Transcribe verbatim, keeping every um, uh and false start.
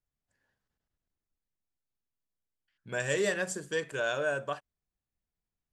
ما هي نفس الفكرة، هو البحر.